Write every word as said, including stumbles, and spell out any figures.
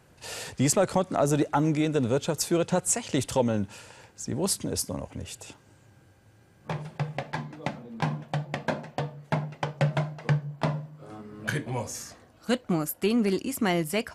Diesmal konnten also die angehenden Wirtschaftsführer tatsächlich trommeln. Sie wussten es nur noch nicht. Rhythmus. Rhythmus, den will Ismail Sek